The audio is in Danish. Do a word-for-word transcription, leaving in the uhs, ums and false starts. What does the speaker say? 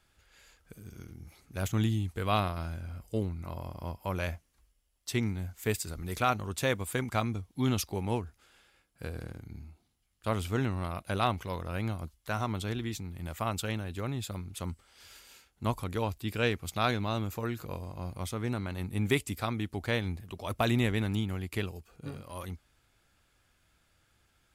øh, lad os nu lige bevare øh, roen og, og, og lade tingene feste sig. Men det er klart, når du taber fem kampe uden at score mål, øh, så er der selvfølgelig nogle alarmklokker, der ringer, og der har man så heldigvis en, en erfaren træner i Johnny, som, som nok har gjort de greb og snakket meget med folk, og, og, og så vinder man en, en vigtig kamp i pokalen. Du går ikke bare lige ned og vinder ni nul i Kjellerup. Mm. Øh, og